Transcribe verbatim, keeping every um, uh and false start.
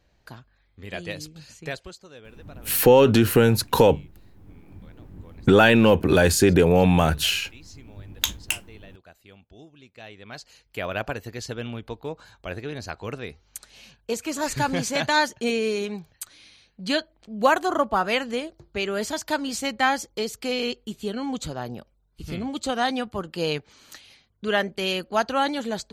Mira, te has, sí. te has puesto de verde para ver. Four different cup line up like say they want match. En defensa de la educación pública y demás, que ahora parece que se ven muy poco, parece que vienes acorde. Es que esas camisetas, eh, yo guardo ropa verde, pero esas camisetas es que hicieron mucho daño. Hicieron hmm. mucho daño porque durante cuatro años las